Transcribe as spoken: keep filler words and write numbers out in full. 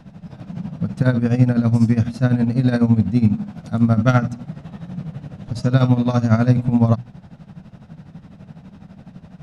والتابعين لهم بإحسان إلى يوم الدين. أما بعد، فسلام الله عليكم ورحمة الله.